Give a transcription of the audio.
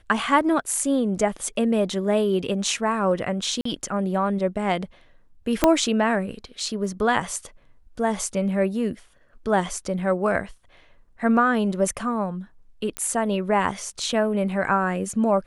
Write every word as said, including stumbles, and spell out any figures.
I had not seen death's image laid in shroud and sheet on yonder bed. Before she married, she was blessed, blessed in her youth, blessed in her worth. Her mind was calm, its sunny rest shone in her eyes more